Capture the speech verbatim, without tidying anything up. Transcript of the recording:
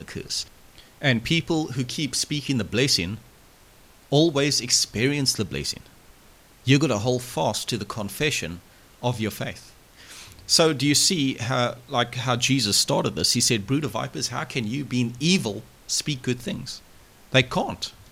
curse. And people who keep speaking the blessing always experience the blessing. You've got to hold fast to the confession of your faith. So do you see how, like how Jesus started this? He said, brood of vipers, how can you, being evil, speak good things? They can't.